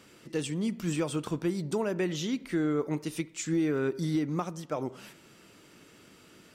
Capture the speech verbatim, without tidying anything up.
Les États-Unis, plusieurs autres pays, dont la Belgique, euh, ont effectué euh, hier mardi, pardon.